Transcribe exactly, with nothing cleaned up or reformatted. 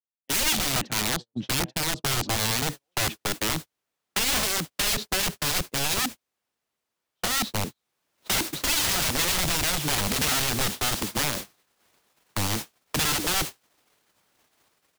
any Gentiles, and Gentiles means non-Jewish people, who have placed their faith in Jesus. So, see how it's written about Israel, but not in a good perfect way. Now, if